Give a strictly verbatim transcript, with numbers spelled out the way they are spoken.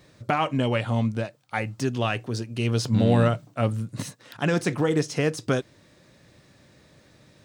about No Way Home that I did like was it gave us more mm. of, I know it's a greatest hits, but